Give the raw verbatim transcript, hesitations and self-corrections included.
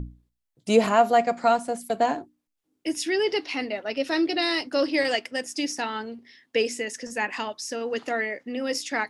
Do you have like a process for that? It's really dependent. Like if I'm gonna go here, like let's do song basis because that helps. So with our newest track,